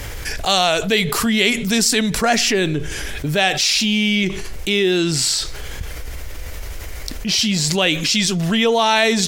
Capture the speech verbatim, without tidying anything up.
Uh, they create this impression that she is... She's like, she's realized